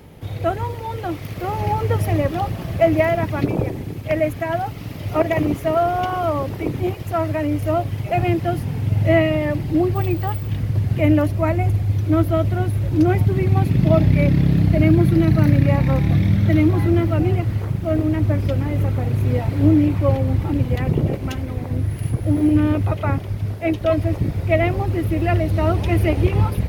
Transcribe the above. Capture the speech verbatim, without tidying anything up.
Todo el mundo, todo el mundo celebró el Día de la Familia. El Estado organizó picnics, organizó eventos eh, muy bonitos en los cuales nosotros no estuvimos porque tenemos una familia rota, tenemos una familia con una persona desaparecida, un hijo, un familiar, un hermano, un, un papá. Entonces queremos decirle al Estado que seguimos